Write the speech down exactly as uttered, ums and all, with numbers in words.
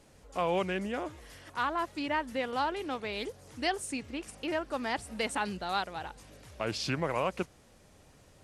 A on, Enya? A la Fira de l'Oli Novell, dels Cítrics i del Comerç de Santa Bàrbara. Així m'agrada aquest